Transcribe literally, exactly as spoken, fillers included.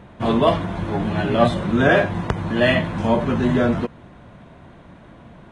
Allah hubungan Allahและและขอปฏิญาณ